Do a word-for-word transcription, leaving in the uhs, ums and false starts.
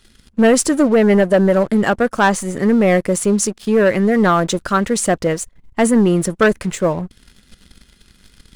Most of the women of the middle and upper classes in America seem secure in their knowledge of contraceptives as a means of birth control.